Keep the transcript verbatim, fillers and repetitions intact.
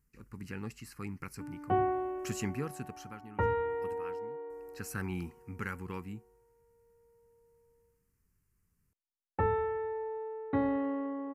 odpowiedzialności swoim pracownikom. Przedsiębiorcy to przeważnie ludzie odważni, czasami brawurowi.